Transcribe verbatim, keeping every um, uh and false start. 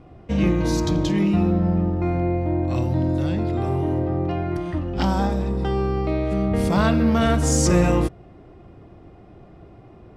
Used to dream all night long. I find myself